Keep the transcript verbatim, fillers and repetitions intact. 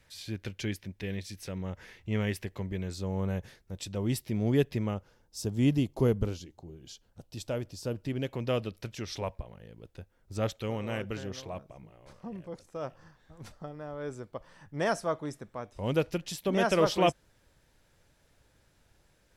se trče u istim tenisicama, ima iste kombinezone, znači da u istim uvjetima se vidi ko je brži, kužiš. A ti šta bi ti sad, ti bi nekom dao da trči u šlapama, jebate. Zašto je on najbrži u šlapama? Pa šta? Pa nema veze, pa nema svako iste patike. Pa onda trči sto metara u šlapama.